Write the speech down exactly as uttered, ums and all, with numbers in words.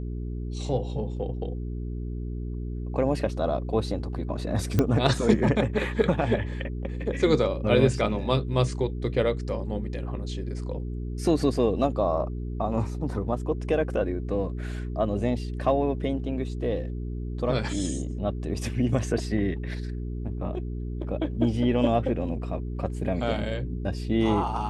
ほうほうほうほう。これもしかしたら甲子園得意かもしれないですけど、なんかそういう、ね。はい、そういうことは、あれですか、あのマ、マスコットキャラクターのみたいな話ですか？そうそうそう、なんか、あの、なんだろう、マスコットキャラクターで言うと、あの全身、顔をペインティングして、トラッキーになってる人もいましたし、なんか、なんか虹色のアフロのかカツラみたいなのだし、は